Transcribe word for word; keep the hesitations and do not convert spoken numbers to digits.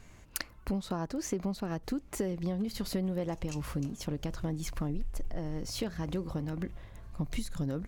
Bonsoir à tous et bonsoir à toutes. Bienvenue sur ce nouvel apérophonie sur le quatre-vingt-dix point huit euh, sur Radio Grenoble, Campus Grenoble.